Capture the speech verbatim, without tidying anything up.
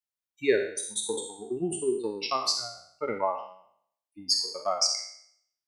є з московського глузду залишався переважно військо татарське.